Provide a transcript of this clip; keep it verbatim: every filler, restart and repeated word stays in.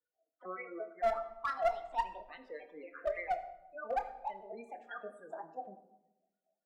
or you're finally accepting the friendship to your career, your work and research practices are different.